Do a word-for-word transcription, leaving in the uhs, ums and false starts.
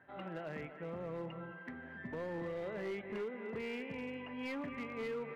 lời câu bầu ơi thương bi nhiều điều